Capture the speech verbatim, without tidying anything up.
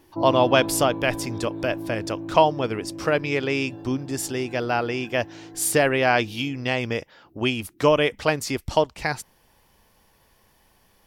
on our website betting dot betfair dot com, whether it's Premier League, Bundesliga, La Liga, Serie A, you name it, we've got it. Plenty of podcasts